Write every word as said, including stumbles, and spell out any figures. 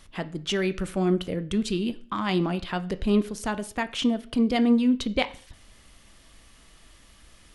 Had the jury performed their duty, I might have the painful satisfaction of condemning you to death.